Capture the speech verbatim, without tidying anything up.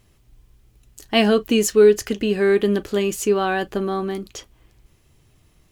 I hope these words could be heard in the place you are at the moment.